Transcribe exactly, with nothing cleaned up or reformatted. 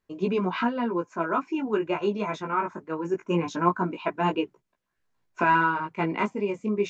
جيبي محلل واتصرفي وارجعي لي عشان اعرف اتجوزك تاني، عشان هو كان بيحبها جدا. فكان آسر ياسين